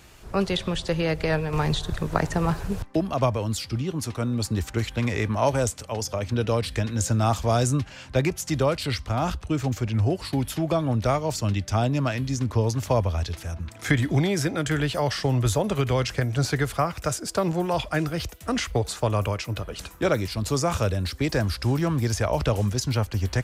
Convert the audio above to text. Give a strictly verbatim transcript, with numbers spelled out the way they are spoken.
Und ich möchte hier gerne mein Studium weitermachen. Um aber bei uns studieren zu können, müssen die Flüchtlinge eben auch erst ausreichende Deutschkenntnisse nachweisen. Da gibt es die deutsche Sprachprüfung für den Hochschulzugang und darauf sollen die Teilnehmer in diesen Kursen vorbereitet werden. Für die Uni sind natürlich auch schon besondere Deutschkenntnisse gefragt. Das ist dann wohl auch ein recht anspruchsvoller Deutschunterricht. Ja, da geht schon zur Sache, denn später im Studium geht es ja auch darum, wissenschaftliche Texte